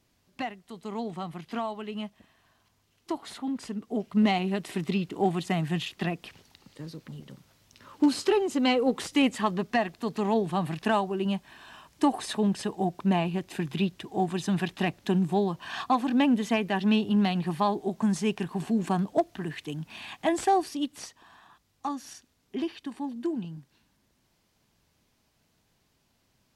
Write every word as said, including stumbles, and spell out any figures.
beperkt tot de rol van vertrouwelinge. Toch schonk ze ook mij het verdriet over zijn vertrek. Dat is ook niet dom. Hoe streng ze mij ook steeds had beperkt tot de rol van vertrouwelinge, toch schonk ze ook mij het verdriet over zijn vertrek ten volle, al vermengde zij daarmee in mijn geval ook een zeker gevoel van opluchting en zelfs iets als lichte voldoening.